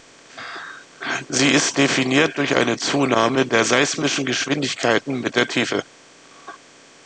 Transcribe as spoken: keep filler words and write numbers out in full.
Sie ist definiert durch eine Zunahme der seismischen Geschwindigkeiten mit der Tiefe.